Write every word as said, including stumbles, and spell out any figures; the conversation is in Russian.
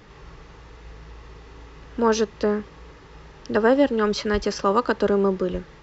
может ты давай вернемся на те слова которые мы были